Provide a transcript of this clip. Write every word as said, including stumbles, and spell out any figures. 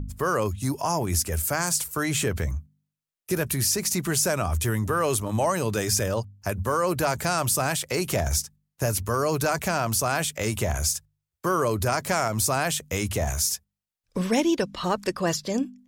Burrow, you always get fast, free shipping. Get up to sixty percent off during Burrow's Memorial Day sale at burrow.com slash ACAST. That's burrow.com slash ACAST. burrow.com slash ACAST. Ready to pop the question?